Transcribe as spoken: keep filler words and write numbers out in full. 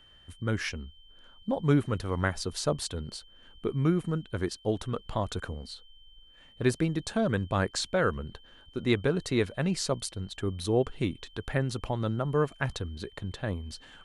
motion, not movement of a mass of substance, but movement of its ultimate particles. It has been determined by experiment that the ability of any substance to absorb heat depends upon the number of atoms it contains